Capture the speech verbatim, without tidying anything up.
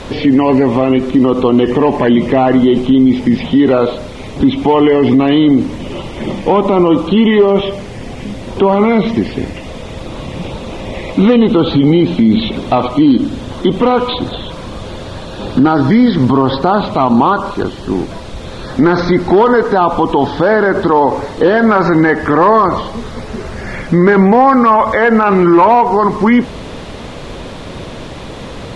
Συνόδευαν εκείνο το νεκρό παλικάρι εκείνης της χήρας της πόλεως Ναΐν, όταν ο Κύριος το ανάστησε. Δεν είναι το συνήθις αυτή η πράξη, να δεις μπροστά στα μάτια σου να σηκώνεται από το φέρετρο ένας νεκρός με μόνο έναν λόγο που είπε